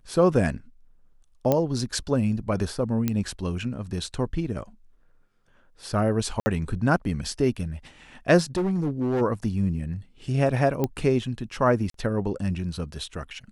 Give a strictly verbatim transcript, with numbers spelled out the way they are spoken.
So then, all was explained by the submarine explosion of this torpedo. Cyrus Harding could not be mistaken, as during the War of the Union he had had occasion to try these terrible engines of destruction.